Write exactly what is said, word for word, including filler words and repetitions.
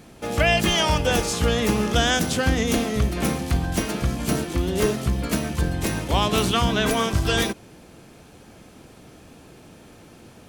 Baby on that streamline train. Well, there's only one thing.